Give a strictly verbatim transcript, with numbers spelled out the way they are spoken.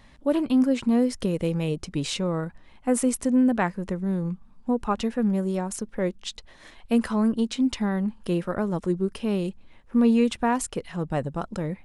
What an English nosegay they made, to be sure, as they stood in the back of the room, while paterfamilias approached, and calling each in turn, gave her a lovely bouquet from a huge basket held by the butler.